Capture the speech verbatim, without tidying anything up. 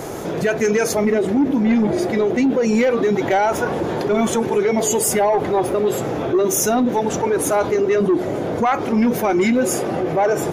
de atender as famílias muito humildes, que não tem banheiro dentro de casa. Então esse é um programa social que nós estamos lançando. Vamos começar atendendo quatro mil famílias, várias